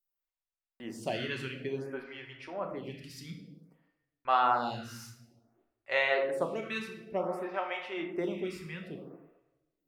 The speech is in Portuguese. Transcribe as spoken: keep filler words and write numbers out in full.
sair as Olimpíadas de dois mil e vinte e um, acredito que sim, mas é só para mesmo para vocês realmente terem conhecimento.